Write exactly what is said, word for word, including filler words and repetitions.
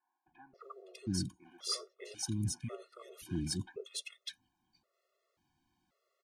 Hmm. District.